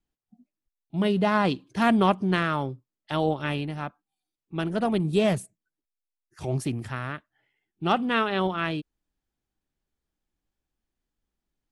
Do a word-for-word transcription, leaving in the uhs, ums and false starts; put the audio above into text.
ไม่ได้ถ้า not now แอล โอ ไอ นะครับมันก็ต้องเป็น yes ของสินค้า not now แอล โอ ไอ